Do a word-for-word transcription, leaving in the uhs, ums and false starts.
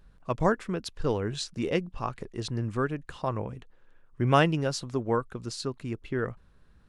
Apart from its pillars, the egg pocket is an inverted conoid, reminding us of the work of the Silky Epeira.